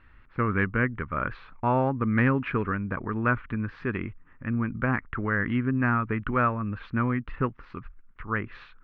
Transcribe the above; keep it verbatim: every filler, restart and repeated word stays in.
So they begged of us all the male children that were left in the city, and went back to where even now they dwell on the snowy tilths of Thrace.